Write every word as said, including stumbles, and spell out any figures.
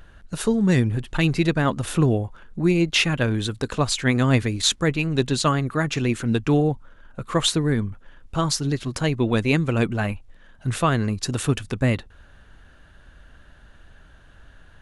The full moon had painted about the floor weird shadows of the clustering ivy, spreading the design gradually from the door, across the room, past the little table where the envelope lay, and finally to the foot of the bed.